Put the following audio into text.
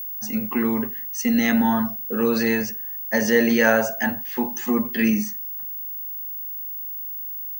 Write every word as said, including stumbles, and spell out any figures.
include cinnamon, roses, azaleas, and fruit trees.